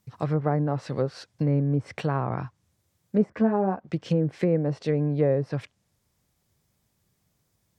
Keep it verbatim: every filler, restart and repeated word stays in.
of a rhinoceros named Miss Clara. Miss Clara became famous during years of